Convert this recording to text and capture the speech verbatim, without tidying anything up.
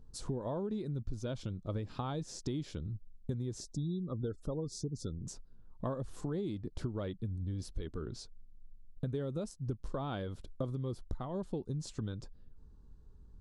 who are already in the possession of a high station in the esteem of their fellow citizens are afraid to write in the newspapers, and they are thus deprived of the most powerful instrument